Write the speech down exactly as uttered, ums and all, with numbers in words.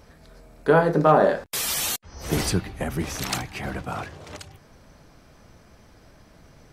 Go ahead and buy it. They took everything I cared about.